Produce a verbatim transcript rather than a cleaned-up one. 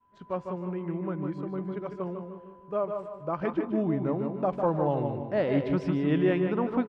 participação nenhuma nisso, é uma investigação da, da Red Bull e não da Fórmula um. É, e tipo assim, ele ainda não foi